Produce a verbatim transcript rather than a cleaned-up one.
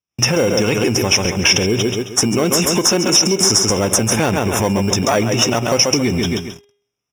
Teller direkt ins Waschbecken stellt, sind neunzig Prozent des Schmutzes bereits entfernt, bevor man mit dem eigentlichen Abwasch beginnt.